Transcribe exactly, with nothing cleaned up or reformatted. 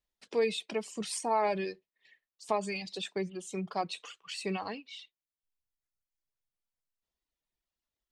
Depois, para forçar, fazem estas coisas assim um bocado desproporcionais.